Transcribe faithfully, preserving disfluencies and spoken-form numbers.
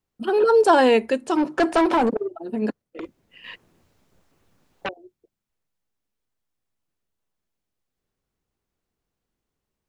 상남자의 끝장, 끝장판이라는 생각.